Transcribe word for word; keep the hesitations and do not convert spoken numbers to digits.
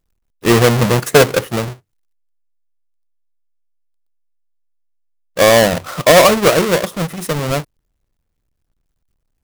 ايه هم هم ثلاث افلام. اه اه ايوه ايوه اصلا في سينمات.